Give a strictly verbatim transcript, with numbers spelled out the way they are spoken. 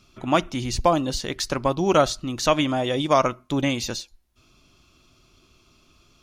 Mati Hispaanias, Extremaduras ning Savimäe ja Ivar Tuneesias.